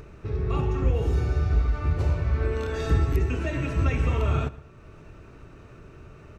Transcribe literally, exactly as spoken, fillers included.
After all, it's the safest place on Earth.